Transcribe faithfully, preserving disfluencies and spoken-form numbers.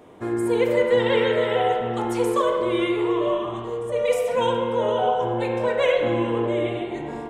Sei fedele a te son io, sei mi strocco nei tuoi belloni,